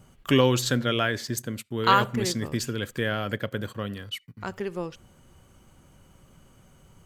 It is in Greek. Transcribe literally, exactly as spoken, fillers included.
closed centralized systems που Ακριβώς. έχουμε συνηθίσει τα τελευταία δεκαπέντε χρόνια. Ας πούμε. Ακριβώς.